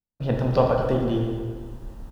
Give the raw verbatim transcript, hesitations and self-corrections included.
เห็นทำตัวปกติดี